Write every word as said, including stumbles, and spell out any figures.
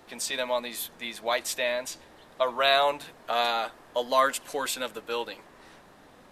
You can see them on these, these white stands around uh, a large portion of the building.